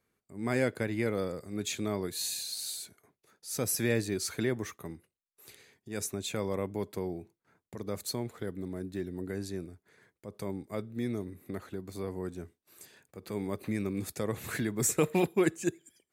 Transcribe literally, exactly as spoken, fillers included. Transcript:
Моя карьера начиналась со связи с хлебушком. Я сначала работал продавцом в хлебном отделе магазина, потом админом на хлебозаводе, потом админом на втором хлебозаводе.